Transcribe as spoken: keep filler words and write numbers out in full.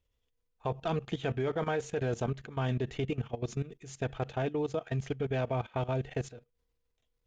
Hauptamtlicher Bürgermeister der Samtgemeinde Tedinghausen ist der parteilose Einzelbewerber Harald Hesse.